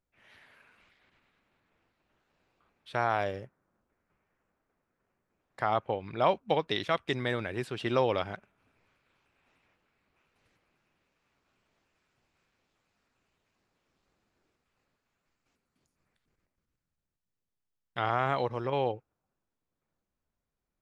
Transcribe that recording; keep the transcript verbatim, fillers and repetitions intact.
ใช่ครับผมแล้วปกติชอบกินเมนูไหนที่ซูชิโร่เหรอฮะอ่าโอโทโร่